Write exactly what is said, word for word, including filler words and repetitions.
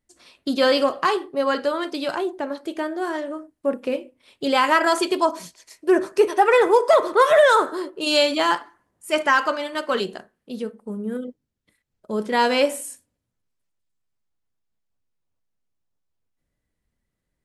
Y yo digo, ay, me vuelto un momento y yo, ay, está masticando algo, ¿por qué? Y le agarro así tipo, pero, ¿qué? ¡Abre la boca! ¡Ábrelo! Y ella se estaba comiendo una colita. Y yo, coño, otra vez.